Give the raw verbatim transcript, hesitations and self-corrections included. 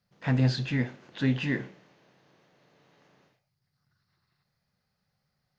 看电视剧、追剧。